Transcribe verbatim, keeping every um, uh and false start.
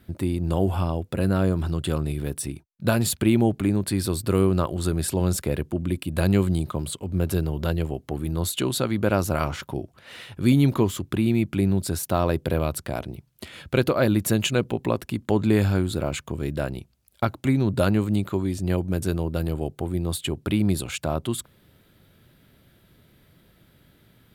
tý know-how, prenájom hnutelných vecí. Daň z príjmov plynúcich zo zdrojov na území Slovenskej republiky daňovníkom s obmedzenou daňovou povinnosťou sa vyberá zrážkou. Výnimkou sú príjmy plynúce stálej prevádzkárni. Preto aj licenčné poplatky podliehajú zrážkovej dani. Ak plynú daňovníkovi s neobmedzenou daňovou povinnosťou príjmy zo štátu,